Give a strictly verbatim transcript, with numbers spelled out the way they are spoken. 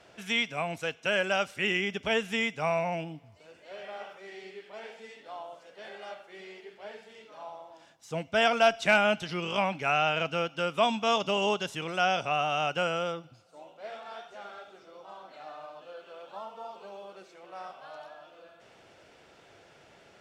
Président, c'était la fille du président. C'était la fille du président, c'était la fille du président. Son père la tient toujours en garde devant Bordeaux de sur la rade. Son père la tient toujours en garde devant Bordeaux de sur la rade.